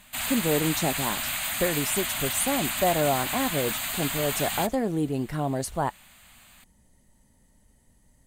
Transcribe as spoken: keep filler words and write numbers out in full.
Converting checkout, thirty-six percent better on average compared to other leading commerce platforms.